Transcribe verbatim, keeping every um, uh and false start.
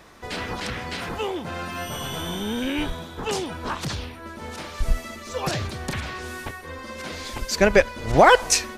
It's gonna be... What?